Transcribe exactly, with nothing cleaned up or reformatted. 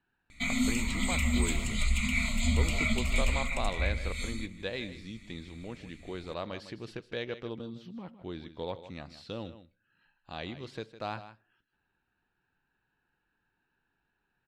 Aprendi uma coisa. Vamos supor que tá numa palestra, aprende dez itens, um monte de coisa lá, mas se você pega pelo menos uma coisa e coloca em ação, aí você tá